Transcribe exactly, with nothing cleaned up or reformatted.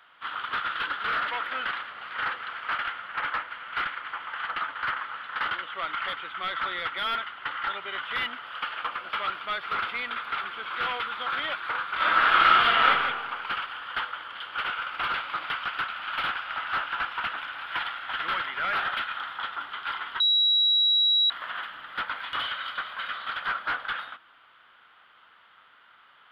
This one catches mostly a garnet, a little bit of tin. This one's mostly tin and just gold is up here. Noisy day.